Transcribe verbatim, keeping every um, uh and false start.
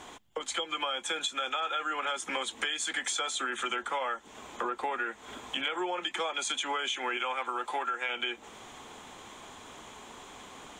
It's come to my attention that not everyone has the most basic accessory for their car, a recorder. You never want to be caught in a situation where you don't have a recorder handy.